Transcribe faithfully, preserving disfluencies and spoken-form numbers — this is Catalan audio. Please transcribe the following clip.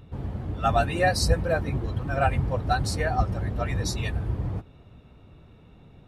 L'abadia sempre ha tingut una gran importància al territori de Siena.